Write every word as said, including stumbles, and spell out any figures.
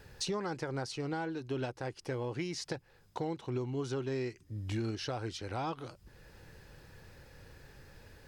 L'action internationale de l'attaque terroriste contre le mausolée de Shah Gérard